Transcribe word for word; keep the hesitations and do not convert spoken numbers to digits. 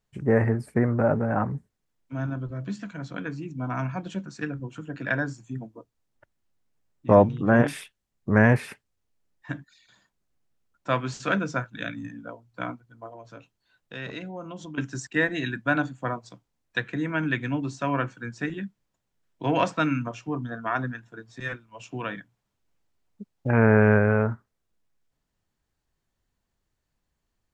جاهز فين بقى ده يا عم؟ ما انا بلبس لك على سؤال لذيذ، ما انا انا حاطط شويه اسئله فبشوف لك الالذ فيهم بقى. طب يعني فاهم. ماشي. ماشي. طب السؤال ده سهل، يعني لو انت عندك المعلومه سهله. آه، ايه هو النصب التذكاري اللي اتبنى في فرنسا تكريما لجنود الثوره الفرنسيه، وهو اصلا مشهور من المعالم الفرنسيه المشهوره يعني. آه